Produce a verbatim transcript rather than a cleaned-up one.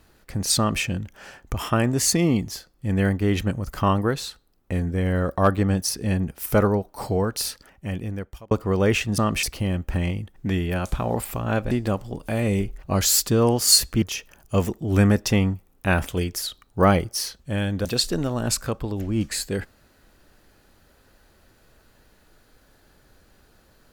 consumption behind the scenes in their engagement with Congress, in their arguments in federal courts, and in their public relations campaign. The uh, Power Five and double A are still speech of limiting athletes' rights. And uh, just in the last couple of weeks, there